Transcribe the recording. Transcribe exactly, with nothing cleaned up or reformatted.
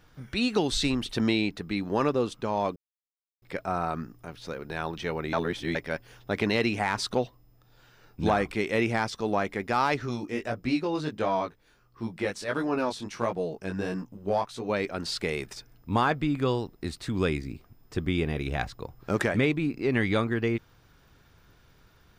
Beagle seems to me to be one of those dogs. Um, I was like analogy I want to use like a like an Eddie Haskell, no. like a, Eddie Haskell, like a guy who a beagle is a dog who gets everyone else in trouble and then walks away unscathed. My beagle is too lazy to be an Eddie Haskell. Okay, maybe in her younger days.